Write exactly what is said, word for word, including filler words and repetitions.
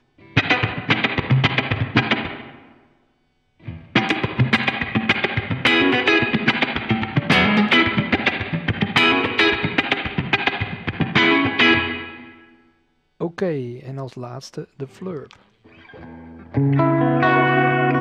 Oké, okay, en als laatste de flurp.